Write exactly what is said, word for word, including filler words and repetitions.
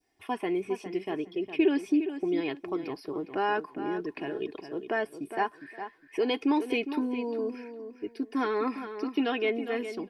Parfois, ça nécessite de faire des calculs aussi. Combien il y a de prot dans ce repas, combien de calories dans ce repas, si ça. Honnêtement, c'est tout, c'est tout un, toute une organisation.